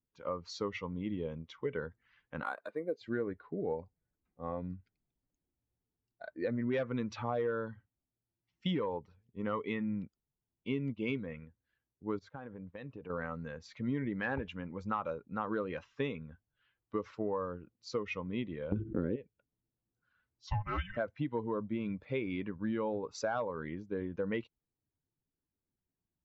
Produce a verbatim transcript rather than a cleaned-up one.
of social media and Twitter. And I, I think that's really cool. Um, I mean, we have an entire field, you know, in in gaming was kind of invented around this. Community management was not a not really a thing before social media, right? So now you have people who are being paid real salaries. They they're making